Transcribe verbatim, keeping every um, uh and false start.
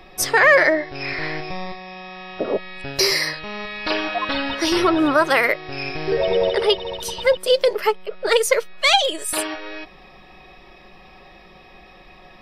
It's her. My own mother. And I can't even recognize her face!